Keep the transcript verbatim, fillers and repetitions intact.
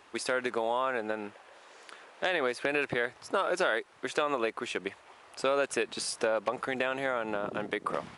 we started to go on, and then anyways we ended up here. It's not, it's alright, we're still on the lake, we should be. So that's it, just uh, bunkering down here on, uh, on Big Crow.